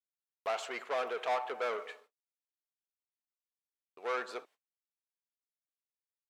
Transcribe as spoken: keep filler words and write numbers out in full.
Last week, Rhonda talked about the words that